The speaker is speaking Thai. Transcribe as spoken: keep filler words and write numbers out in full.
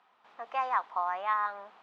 แล้วแกอยากพอยัง